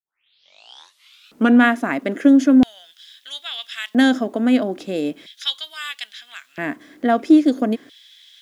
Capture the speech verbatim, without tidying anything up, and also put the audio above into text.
มันมาสายเป็นครึ่งชั่วโมงรู้เปล่าว่าพาร์ทเนอร์เขาก็ไม่โอเคเขาก็ว่ากันข้างหลังอ่ะแล้วพี่คือคนที่